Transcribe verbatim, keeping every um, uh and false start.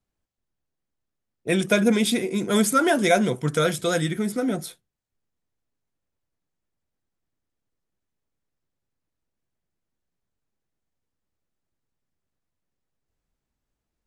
Ele tá literalmente. É um ensinamento, tá ligado, meu? Por trás de toda a lírica é um ensinamento.